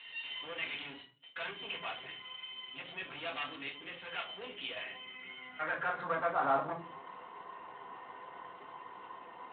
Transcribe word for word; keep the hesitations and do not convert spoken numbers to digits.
वो negative currency के पास है, जिसमें भैया बाबू ने अपने सर का खून किया है। अगर कल सुबह तक अलार्म